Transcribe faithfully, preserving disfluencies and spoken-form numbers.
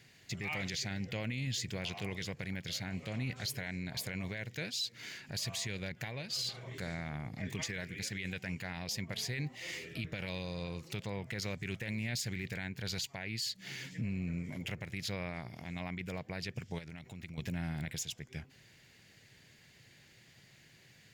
principi de Calonge Sant Antoni, situades a tot el que és el perímetre Sant Antoni, estaran, estaran obertes, a excepció de cales, que han considerat que s'havien de tancar al cent per cent, i per el, tot el que és la pirotècnia s'habilitaran tres espais mm, repartits a, en l'àmbit de la platja per poder donar contingut en, en aquest aspecte.